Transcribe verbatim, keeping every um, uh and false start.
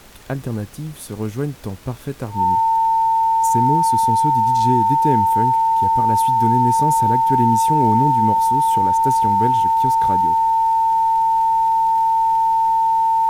alternatives se rejoignent en parfaite harmonie. Ces mots, ce sont ceux du D J D T M Funk, qui a par la suite donné naissance à l'actuelle émission au nom du morceau sur la station belge Kiosk Radio.